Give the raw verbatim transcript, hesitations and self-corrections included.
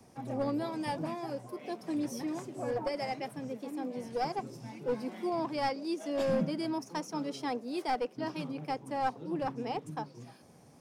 On met en avant euh, toute notre mission euh, d'aide à la personne déficiente visuelle. Et du coup, on réalise euh, des démonstrations de chiens guides avec leur éducateur ou leur maître.